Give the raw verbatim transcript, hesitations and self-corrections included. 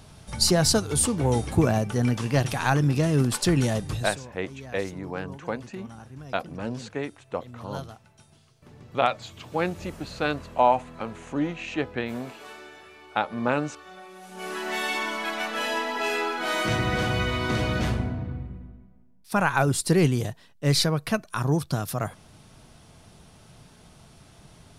siyaasad cusub oo ku aadan gargaarka caalamiga ee Australia ay bixiso S H A U N twenty at manscaped dot com. That's twenty percent off and free shipping at Manscaped. faraca Australia ee shabakad caruurta farax